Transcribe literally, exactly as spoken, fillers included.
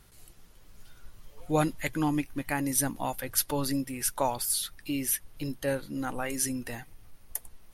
One economic mechanism of exposing these costs is internalizing them.